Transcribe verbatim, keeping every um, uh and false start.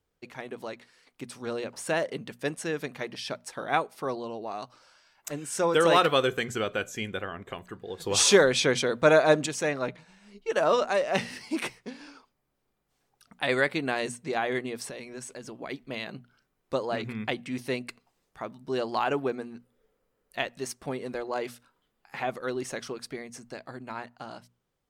He kind of like gets really upset and defensive and kind of shuts her out for a little while. And so it's there are like, a lot of other things about that scene that are uncomfortable as well. Sure, sure, sure. But I, I'm just saying, like, you know, I, I think I recognize the irony of saying this as a white man, but like, mm-hmm. I do think probably a lot of women at this point in their life have early sexual experiences that are not uh,